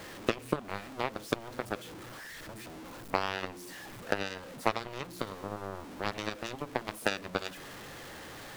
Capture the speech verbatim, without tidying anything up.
Eu fui bem, né? Deve ser muito cansativo. Enfim. Mas, é, falando nisso, o anime atende como série durante